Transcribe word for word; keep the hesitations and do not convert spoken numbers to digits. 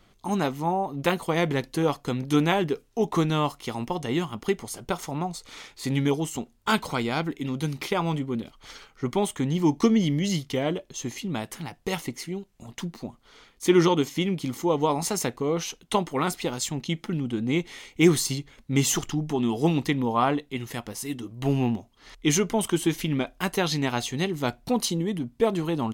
en avant d'incroyables acteurs comme Donald O'Connor, qui remporte d'ailleurs un prix pour sa performance. Ses numéros sont incroyables et nous donnent clairement du bonheur. Je pense que niveau comédie musicale, ce film a atteint la perfection en tout point. C'est le genre de film qu'il faut avoir dans sa sacoche, tant pour l'inspiration qu'il peut nous donner, et aussi, mais surtout pour nous remonter le moral et nous faire passer de bons moments. Et je pense que ce film intergénérationnel va continuer de perdurer dans le